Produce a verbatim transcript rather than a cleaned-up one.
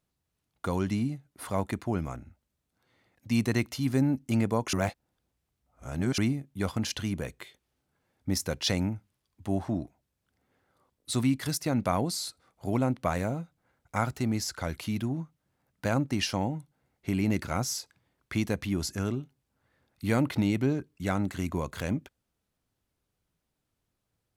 Goldie, Frauke Pohlmann. Die Detektivin Ingeborg Schre, Herr Nöschri, Jochen Striebeck, Mister Cheng, Bo Hu, sowie Christian Baus, Roland Bayer, Artemis Kalkidu, Bernd Deschamps, Helene Grass, Peter Pius Irl, Jörn Knebel, Jan Gregor Kremp,